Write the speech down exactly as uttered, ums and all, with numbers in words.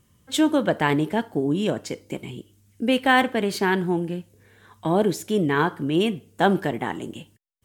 बच्चों को बताने का कोई औचित्य नहीं, बेकार परेशान होंगे और उसकी नाक में दम कर डालेंगे।